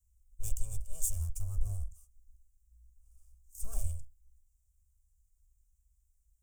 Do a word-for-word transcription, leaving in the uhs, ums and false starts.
making it easier to remove. three.